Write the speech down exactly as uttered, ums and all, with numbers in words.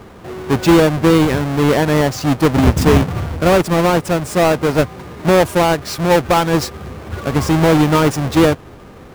the G M B and the N A S U W T. And over to my right hand side there's a, more flags, more banners. I can see more Unite and G M